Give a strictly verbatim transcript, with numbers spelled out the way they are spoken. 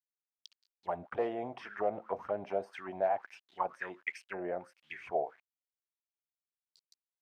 When playing, children often just reenact what they experienced before.